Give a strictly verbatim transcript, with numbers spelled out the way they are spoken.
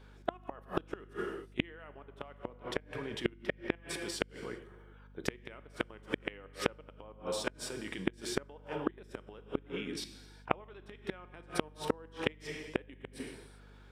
Not far from the truth. Here, I want to talk about the ten twenty-two takedown specifically. The takedown is similar to the A R seven above in the sense that you can disassemble and reassemble it with ease. However, the takedown has its own storage case that you can